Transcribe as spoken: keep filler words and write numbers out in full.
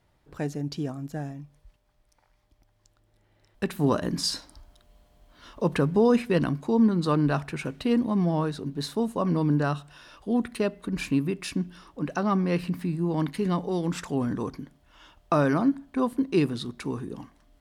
präsentieren sollen. Et war eins. Ob der Burg werden am kommenden Sonntag zwischen zehn Uhr morgens und bis fünf Uhr am Nachmittag Rotkäppchen, Schneewittchen und andere Märchenfiguren Kinder Ohren strahlen loten. Eulern dürfen ebenso zuhören.